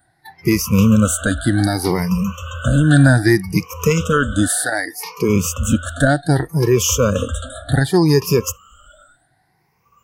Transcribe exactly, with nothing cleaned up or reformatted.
Песня именно с таким названием. А именно The Dictator Decides, то есть диктатор решает. Прочел я текст.